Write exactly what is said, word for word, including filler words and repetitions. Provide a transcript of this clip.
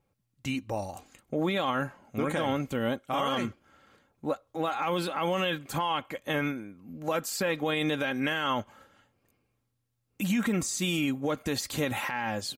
deep ball. Well, we are. We're okay. going through it. All um, right. L- I was. I wanted to talk, and let's segue into that now. You can see what this kid has